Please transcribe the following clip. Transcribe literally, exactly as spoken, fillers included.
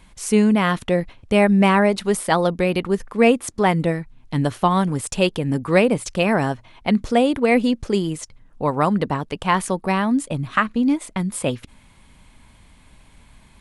Soon after, their marriage was celebrated with great splendor, and the fawn was taken the greatest care of, and played where he pleased, or roamed about the castle grounds in happiness and safety.